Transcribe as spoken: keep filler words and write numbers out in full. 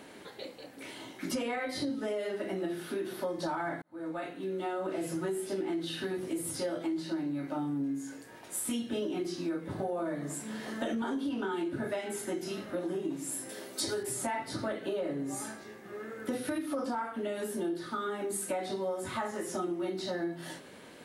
Dare to live in the fruitful dark, where what you know as wisdom and truth is still entering your bones, seeping into your pores, but monkey mind prevents the deep release to accept what is. The fruitful dark knows no time, schedules, has its own winter,